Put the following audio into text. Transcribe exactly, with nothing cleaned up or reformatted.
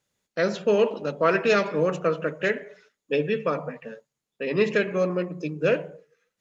Henceforth, the quality of roads constructed may be far better. So any state government think that